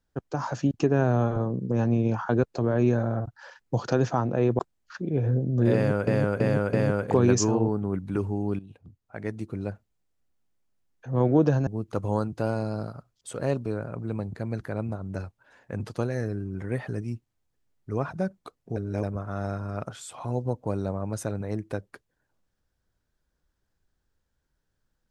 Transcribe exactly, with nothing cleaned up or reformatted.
بتاعها فيه كده يعني حاجات طبيعية مختلفة عن أي بحر. م- ايوه ايوه ايوه ايوه كويسة اللاجون والبلو هول، الحاجات دي كلها موجودة هناك. موجود. طب هو انت، سؤال ب- قبل ما نكمل كلامنا عن دهب، انت طالع الرحلة دي لوحدك ولا مع صحابك ولا مع مثلا عيلتك؟